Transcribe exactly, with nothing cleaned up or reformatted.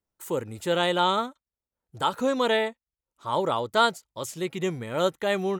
Furniture आयलां? दाखय मरे, हांव रावतांच असलें कितें मेळत काय म्हूण.